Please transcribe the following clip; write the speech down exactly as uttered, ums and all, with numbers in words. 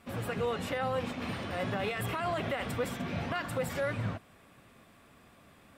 It's like a little challenge, and uh, yeah, it's kind of like that twist, not Twister.